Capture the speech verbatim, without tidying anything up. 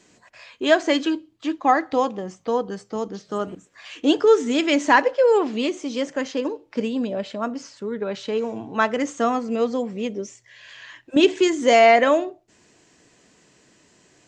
E eu sei de, de cor todas, todas, todas, todas. Inclusive, sabe que eu ouvi esses dias que eu achei um crime, eu achei um absurdo, eu achei um, uma agressão aos meus ouvidos. Me fizeram...